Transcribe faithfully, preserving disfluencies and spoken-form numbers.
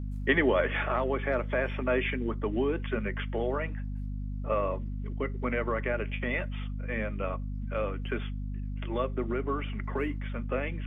anyway, I always had a fascination with the woods and exploring uh, whenever I got a chance, and uh, uh, just loved the rivers and creeks and things.